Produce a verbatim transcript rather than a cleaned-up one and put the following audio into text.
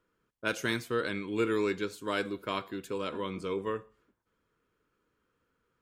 that transfer and literally just ride Lukaku till that run's over.